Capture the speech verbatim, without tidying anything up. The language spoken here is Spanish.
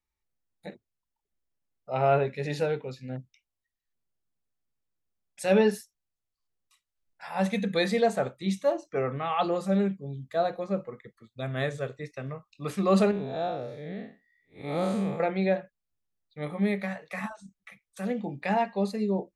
Ah, de que sí sabe cocinar. ¿Sabes? Ah, es que te puedes decir las artistas, pero no, luego salen con cada cosa porque, pues, Dana es artista, ¿no? Luego luego salen. Mejor amiga, su mejor amiga, ca- ca- ca- salen con cada cosa y digo,